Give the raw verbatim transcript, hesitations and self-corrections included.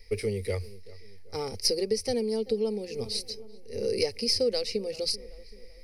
Kočovníka. A co kdybyste neměl tuhle možnost? Jaký jsou další možnosti?